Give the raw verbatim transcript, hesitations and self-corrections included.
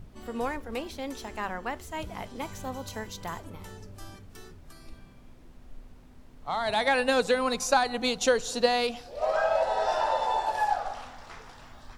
For more information, check out our website at next level church dot net. All right, I got to know, is everyone excited to be at church today?